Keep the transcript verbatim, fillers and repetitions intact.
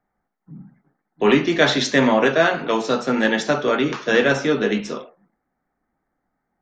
Politika sistema horretan gauzatzen den estatuari federazio deritzo.